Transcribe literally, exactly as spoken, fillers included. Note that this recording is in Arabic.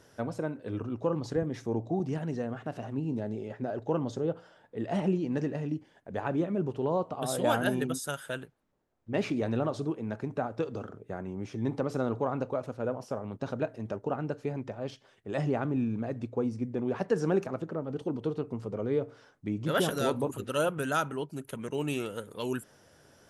يعني مثلا ال- الكره المصريه مش في ركود، يعني زي ما احنا فاهمين. يعني احنا الكره المصريه، الاهلي، النادي الاهلي بيع- بيعمل بطولات ع- بس هو الاهلي يعني. بس يا خالد. ماشي، يعني اللي انا اقصده انك انت تقدر، يعني مش ان انت مثلا الكره عندك واقفه فده مأثر على المنتخب، لا، انت الكره عندك فيها انتعاش. الاهلي عامل مأدي كويس جدا، وحتى الزمالك على فكره لما بيدخل بطوله الكونفدراليه يا بيجيب فيها باشا ده بطولات برضه. الكونفدرالية بيلعب القطن الكاميروني او